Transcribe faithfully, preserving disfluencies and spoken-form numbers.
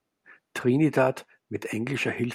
Trinidad mit englischer Hilfe